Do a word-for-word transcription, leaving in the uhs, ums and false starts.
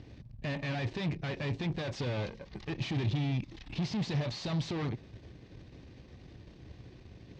and, and I think I, I think that's a issue that he he seems to have some sort of